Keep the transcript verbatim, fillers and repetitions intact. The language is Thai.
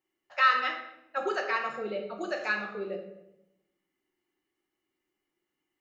การไหมเอาผู้จัดการมาคุยเลยเอาผู้จัดการมาคุยเลย